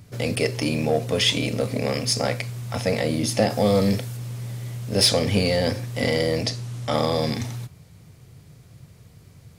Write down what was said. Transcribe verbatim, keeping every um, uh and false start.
and get the more bushy looking ones. Like I think I used that one, this one here, and um,